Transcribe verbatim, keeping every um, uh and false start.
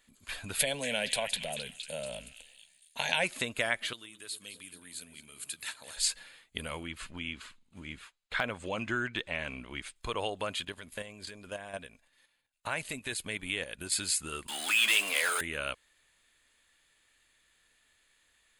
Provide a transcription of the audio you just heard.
the family and I talked about it. Um, I, I think actually this may be the reason we moved to Dallas. You know, we've we've we've kind of wondered, and we've put a whole bunch of different things into that, and I think this may be it. This is the leading area.